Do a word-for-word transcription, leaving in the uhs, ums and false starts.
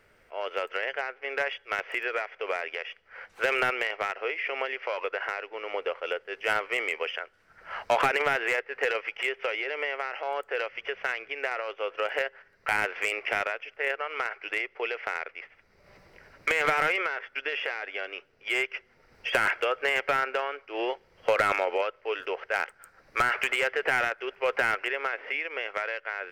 آزادراه قزوین دشت مسیر رفت و برگشت. ضمناً محورهای شمالی فاقد هر گونه مداخلات جوی می باشند. آخرین وضعیت ترافیکی سایر محورها، ترافیک سنگین در آزادراه قزوین کرج تهران محدوده پل فردی است. محورهای مسدود شهریانی: یک شهداد نهپندان، دو خرم‌آباد پل دختر. محدودیت تردد با تغییر مسیر محور قزوین